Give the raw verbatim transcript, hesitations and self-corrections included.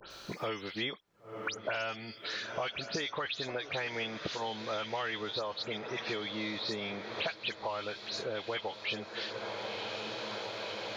overview. Um, I can see a question that came in from uh, Murray was asking if you're using Capture Pilot's uh, web option.